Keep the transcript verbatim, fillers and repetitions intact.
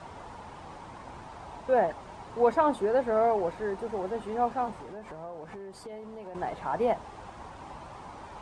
对，我上学的时候，我是就是我在学校上学的时候，我是先那个奶茶店，